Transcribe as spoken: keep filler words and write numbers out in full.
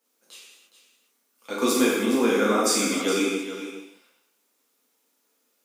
Ako sme v minulej relácii videli,